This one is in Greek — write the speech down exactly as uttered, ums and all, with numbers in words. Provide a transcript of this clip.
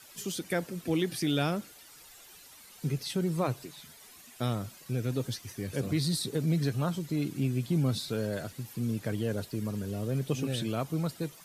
σου κάπου πολύ ψηλά. Γιατί είσαι ορειβάτης. Α, ναι, δεν το είχα σκεφτεί αυτό. Επίσης, μην ξεχνάς ότι η δική μας ε, αυτή τη στιγμή η καριέρα στη Μαρμελάδα είναι τόσο ναι. ψηλά που είμαστε